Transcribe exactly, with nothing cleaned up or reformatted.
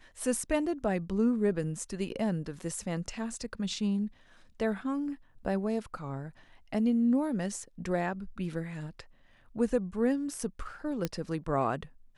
Suspended by blue ribbons to the end of this fantastic machine, there hung, by way of car, an enormous drab beaver hat, with a brim superlatively broad.